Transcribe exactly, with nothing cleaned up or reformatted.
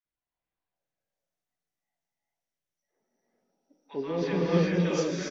O zaman